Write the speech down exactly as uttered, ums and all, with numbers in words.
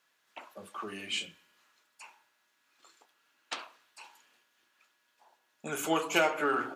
of creation. In the fourth chapter